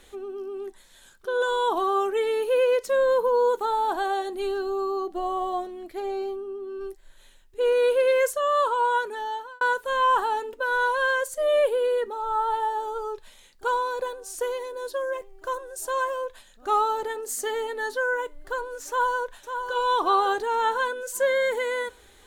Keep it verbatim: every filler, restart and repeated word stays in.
Glory to the newborn King, peace on earth and mercy mild, God and sinners reconciled, God and sinners reconciled, God and sinners